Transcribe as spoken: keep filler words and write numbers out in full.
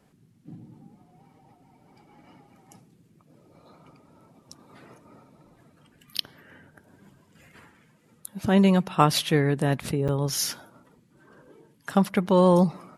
Finding a posture that feels comfortable